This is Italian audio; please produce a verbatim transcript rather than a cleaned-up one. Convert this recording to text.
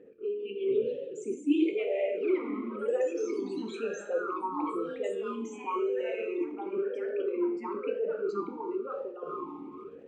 E, sì, sì, eh, lui è un bravissimo musicista, un pianista, un produttore, anche compositore, lui ha collaborato